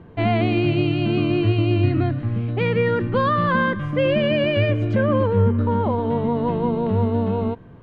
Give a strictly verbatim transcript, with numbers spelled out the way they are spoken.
If you'd but cease to call.